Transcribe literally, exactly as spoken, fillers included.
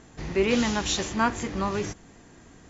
беременна в шестнадцать новый